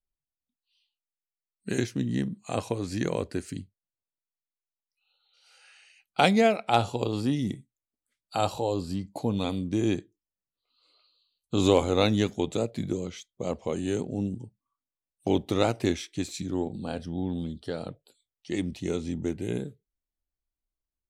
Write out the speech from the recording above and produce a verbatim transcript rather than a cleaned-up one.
بهش میگیم اخاذی عاطفی. اگر اخاذی اخاذی کننده ظاهراً یه قدرتی داشت، بر پایه اون قدرتش کسی رو مجبور میکرد که امتیازی بده،